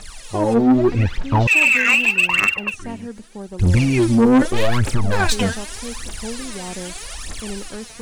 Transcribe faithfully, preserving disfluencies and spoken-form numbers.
Oh, if only and set her before the Lord. Be more like your master. Shall take holy water in an earth